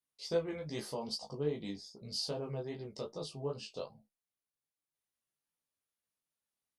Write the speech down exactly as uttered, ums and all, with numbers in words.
Ktaben i d-yeffɣen s teqbaylit, nessaram ad ilint aṭas n wannect-a.